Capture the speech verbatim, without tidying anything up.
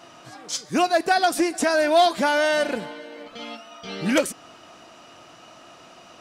¿Dónde están los hinchas de Boca? A ver. Los